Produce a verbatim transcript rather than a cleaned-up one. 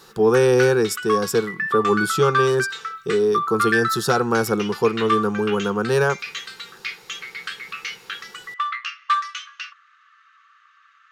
poder, este, hacer revoluciones, eh, conseguían sus armas a lo mejor no de una muy buena manera.